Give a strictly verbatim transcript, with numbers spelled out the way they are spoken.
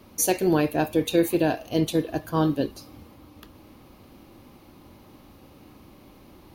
second wife after Turfida entered a convent.